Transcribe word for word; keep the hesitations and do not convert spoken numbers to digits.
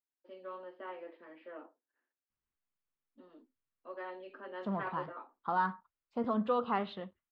心中的下一个城市了。嗯，我感觉你可能这么快？猜不到。好吧，先从周开始。